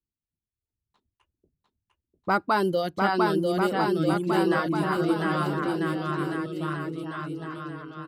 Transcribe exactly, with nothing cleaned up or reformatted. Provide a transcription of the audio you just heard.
Kpakpando ọcha nọ n'ime